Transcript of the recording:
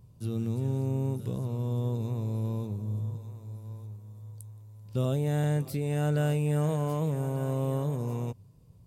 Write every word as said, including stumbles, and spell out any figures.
ذنوبا لا يأتي علي